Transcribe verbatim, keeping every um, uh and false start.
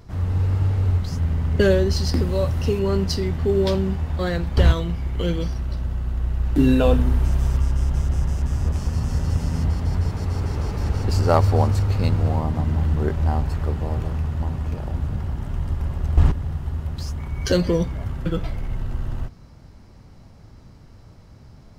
Uh, this is King one to Paul one. I am down. Over. Lol. This is Alpha one to King one. I'm en route now to Cavallo. ten four. Over.